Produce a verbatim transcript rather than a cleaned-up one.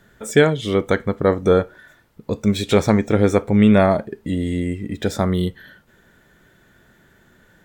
że tak naprawdę o tym się czasami trochę zapomina i, i czasami